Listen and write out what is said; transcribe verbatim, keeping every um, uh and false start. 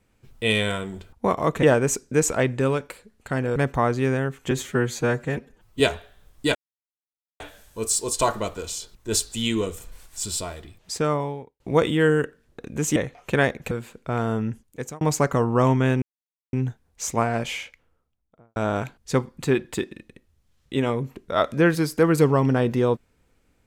And well, okay, yeah, this this idyllic kind of. Can I pause you there just for a second? Yeah, yeah. Let's let's talk about this this view of society. So what you're this yeah, can I give um it's almost like a Roman slash uh so to to you know uh, there's this there was a Roman ideal